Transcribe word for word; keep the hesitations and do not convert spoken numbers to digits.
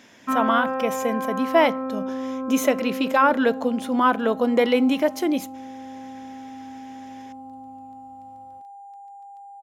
senza macchie e senza difetto, di sacrificarlo e consumarlo con delle indicazioni